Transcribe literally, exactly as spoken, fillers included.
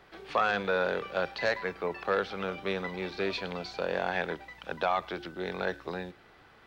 Find a, a technical person as being a musician. Let's say I had a, a doctor's degree in electrical engineering.